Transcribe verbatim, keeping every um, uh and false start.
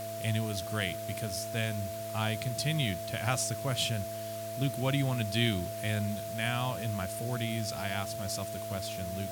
And it was great because then I continued to ask the question, Luke, what do you want to do? And now in my forties, I ask myself the question, Luke,